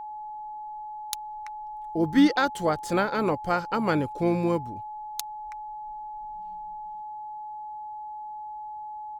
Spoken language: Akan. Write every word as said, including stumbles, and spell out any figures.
Obi ato atena anɔpa ama ne kɔn mu abu.